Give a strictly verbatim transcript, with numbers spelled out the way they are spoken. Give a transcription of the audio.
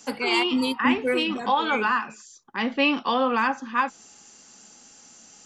Okay, I, I think all of us. I think all of us have